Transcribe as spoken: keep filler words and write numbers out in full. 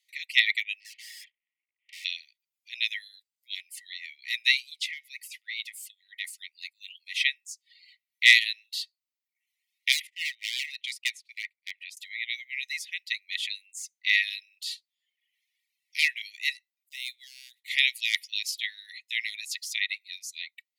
Okay, I got a, uh, another one for you, and they each have like three to four different like little missions, and after a while it just gets to like, I'm just doing another one of these hunting missions, and I don't know, it, they were kind of lackluster. They're not as exciting as like